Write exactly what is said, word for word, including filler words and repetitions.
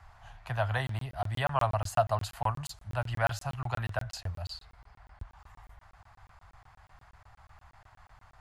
que de Grailly havia malversat els fons de diverses localitats seves.